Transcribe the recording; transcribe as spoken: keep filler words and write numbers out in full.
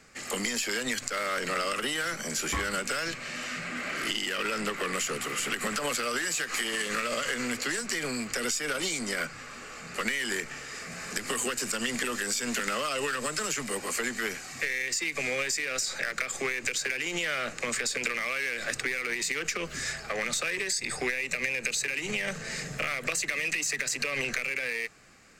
Comienzo de año está en Olavarría, en su ciudad natal, y hablando con nosotros. Le contamos a la audiencia que en, en Estudiantes era un tercera línea, ponele. Después jugaste también creo que en Centro Naval. Bueno, contanos un poco, Felipe. Eh, sí, como vos decías, acá jugué tercera línea, después fui a Centro Naval a estudiar a los dieciocho, a Buenos Aires, y jugué ahí también de tercera línea. Ah, básicamente hice casi toda mi carrera de